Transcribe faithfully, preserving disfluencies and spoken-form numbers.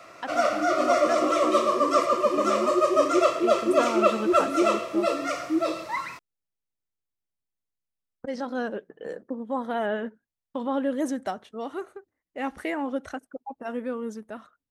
Attends, attends, je commence d'abord par le bout parce que c'est maman. Et comme ça, je retrace. Mais genre, euh, euh, pour voir, euh, pour voir le résultat, tu vois. Et après, on retrace comment t'es arrivé au résultat.